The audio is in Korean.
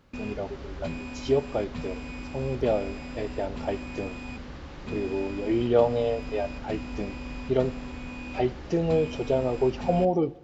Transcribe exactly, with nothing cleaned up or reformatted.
갈등이라고 논란, 지역 갈등, 성별에 대한 갈등, 그리고 연령에 대한 갈등, 이런 갈등을 조장하고 혐오를